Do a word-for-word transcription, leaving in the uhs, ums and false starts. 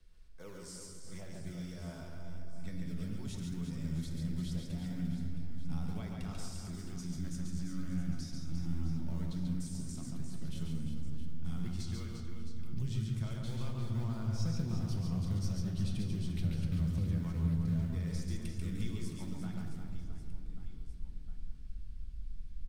It was, we had to be, uh, getting to get ambushed, and we were ambushed, and ambushed that game. Uh, the White Gus delivers his messages around um, Origins was something special. Uh, Ricky Stewart was your coach. Well, that was my second last one. I was going to say Ricky Stewart was your coach, but I thought that might have worked out. Yeah, Stick, and he was on the back.